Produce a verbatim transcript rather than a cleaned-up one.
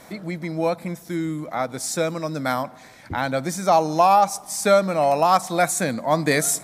We've been working through uh, the Sermon on the Mount, and uh, this is our last sermon, our last lesson on this.